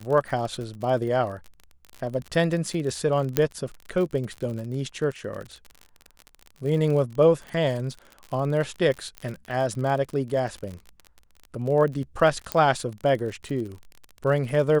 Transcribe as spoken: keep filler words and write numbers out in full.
workhouses by the hour, have a tendency to sit on bits of coping stone in these churchyards, leaning with both hands on their sticks and asthmatically gasping. The more depressed class of beggars, too, bring hither